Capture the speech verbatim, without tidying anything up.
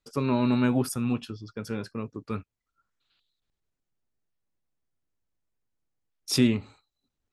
esto no, no me gustan mucho sus canciones con autotune. Sí,